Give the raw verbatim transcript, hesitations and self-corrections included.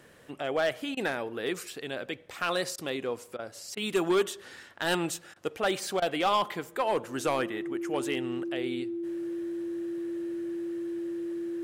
uh, where he now lived, in a big palace made of uh, cedar wood, and the place where the Ark of God resided, which was in a